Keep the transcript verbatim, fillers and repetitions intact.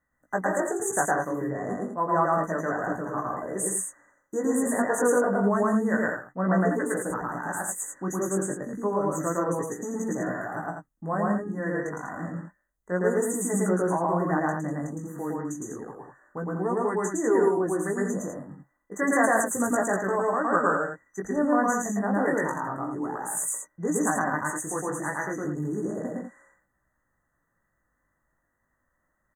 I've got something special for you today, while we all catch our breath over the holidays. It is an episode of One Year, one of my favorite wrestling podcasts, which looks at the people and struggles that changed America, one year at a time. Their latest season goes all the way back to nineteen forty-two, when World War Two was raging. It turns out six months after Pearl Harbor, Japan launched another attack on the U S. This time, Axis forces actually invaded.